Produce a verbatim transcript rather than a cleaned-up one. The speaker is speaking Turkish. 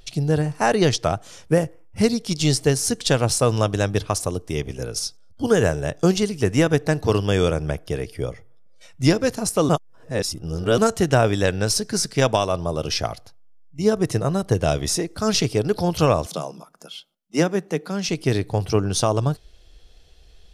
Yetişkinlere her yaşta ve her iki cinste sıkça rastlanılabilen bir hastalık diyebiliriz. Bu nedenle öncelikle diyabetten korunmayı öğrenmek gerekiyor. Diyabet hastalığının ana tedavilerine sıkı sıkıya bağlanmaları şart. Diyabetin ana tedavisi kan şekerini kontrol altına almaktır. Diyabette kan şekeri kontrolünü sağlamak